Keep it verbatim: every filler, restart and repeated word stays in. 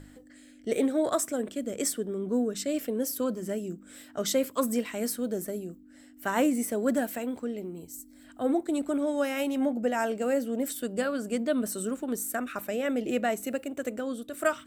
لأن هو أصلا كده أسود من جوه، شايف الناس سودة زيه، أو شايف قصدي الحياة سودة زيه، فعايز يسودها في عين كل الناس. أو ممكن يكون هو يعني مقبل على الجواز ونفسه يتجوز جدا بس ظروفه مش سامحة، فيعمل إيه بقى؟ يسيبك أنت تتجوز وتفرح؟